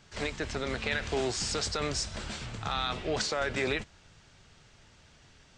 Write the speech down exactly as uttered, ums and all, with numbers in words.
Connected to the mechanical systems, um, also the electric.